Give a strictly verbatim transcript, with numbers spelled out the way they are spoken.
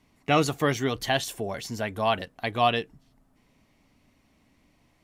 That was the first real test for it since I got it. I got it